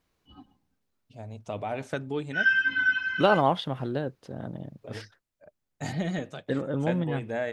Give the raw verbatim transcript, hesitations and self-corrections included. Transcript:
يعني طب عارف فات بوي هناك؟ لا انا ما اعرفش محلات يعني، بس طيب. فات المهم بوي يعني. ده